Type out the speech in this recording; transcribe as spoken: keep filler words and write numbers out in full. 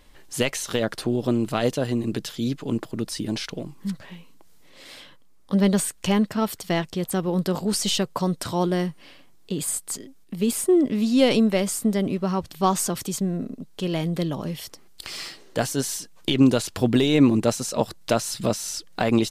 sechs Reaktoren weiterhin in Betrieb und produzieren Strom. Okay. Und wenn das Kernkraftwerk jetzt aber unter russischer Kontrolle ist, wissen wir im Westen denn überhaupt, was auf diesem Gelände läuft? Das ist eben das Problem und das ist auch das, was eigentlich